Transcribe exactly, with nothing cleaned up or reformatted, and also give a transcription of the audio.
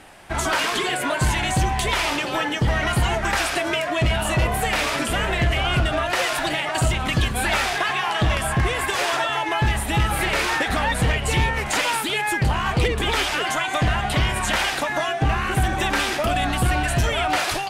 Try to get as much shit as you can, and when your run is over, just admit when it's in its end. Cause I'm at the end of my list with half the shit that gets in. I got a list, here's the order of my list that it's in. It goes Reggie, Jay-Z, Tupac, and Biggie, Andre from Outkast, Jack, Corrupt, Nas, and Demi. But in this industry, I'm the core.